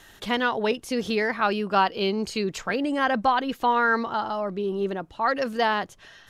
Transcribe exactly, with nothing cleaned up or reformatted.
Cannot wait to hear how you got into training at a body farm uh, or being even a part of that.